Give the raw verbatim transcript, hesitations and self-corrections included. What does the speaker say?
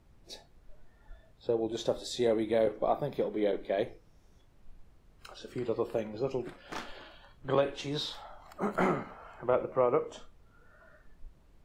So we'll just have to see how we go, but I think it'll be okay. There's a few little things, little glitches about the product.